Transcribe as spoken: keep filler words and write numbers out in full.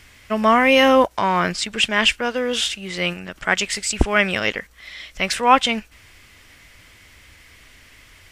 Mario on Super Smash Bros. Using the Project sixty-four emulator. Thanks for watching.